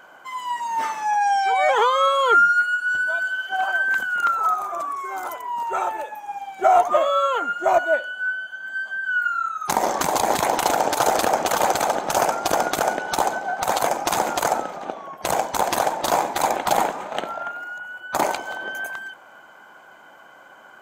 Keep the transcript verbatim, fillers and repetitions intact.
Drop it! Drop it! Drop it!